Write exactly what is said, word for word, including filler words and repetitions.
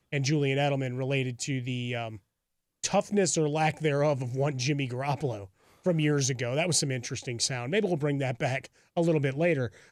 and Julian Edelman related to the um, toughness or lack thereof of one Jimmy Garoppolo from years ago. That was some interesting sound. Maybe we'll bring that back a little bit later.